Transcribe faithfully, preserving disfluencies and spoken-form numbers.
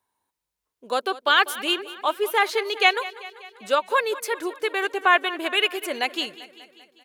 গত পাঁচ দিন অফিসে আসেননি কেন? যখন ইচ্ছা ঢুকতে বেরোতে পারবেন ভেবে রেখেছেন নাকি?